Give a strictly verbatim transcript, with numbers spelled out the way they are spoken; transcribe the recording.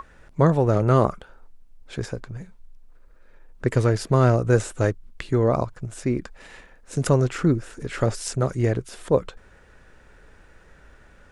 Marvel thou not, she said to me, because I smile at this thy puerile conceit, since on the truth it trusts not yet its foot.